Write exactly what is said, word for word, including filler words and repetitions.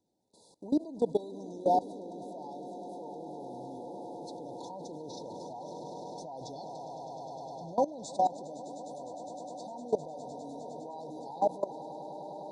We've been debating the F thirty-five for over a year. It's been a controversial project. No one's talked about it. Tell me about it.